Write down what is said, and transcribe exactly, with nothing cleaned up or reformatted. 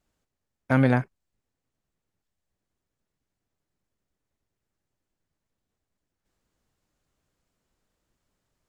Dámela.